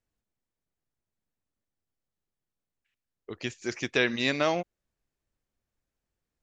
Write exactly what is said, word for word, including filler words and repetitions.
O que, os que terminam.